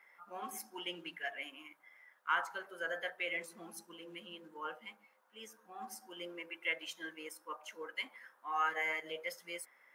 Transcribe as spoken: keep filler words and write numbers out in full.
Home schooling भी कर रहे हैं। आजकल तो ज़्यादातर पेरेंट्स होम स्कूलिंग में ही इन्वॉल्व हैं। प्लीज़ होम स्कूलिंग में भी ट्रेडिशनल वेज को आप छोड़ दें और लेटेस्ट वेज